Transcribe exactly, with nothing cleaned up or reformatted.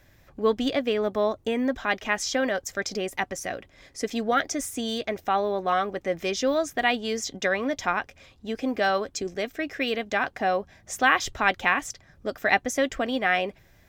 will be available in the podcast show notes for today's episode. So if you want to see and follow along with the visuals that I used during the talk, you can go to livefreecreative.co slash podcast, look for episode twenty-nine,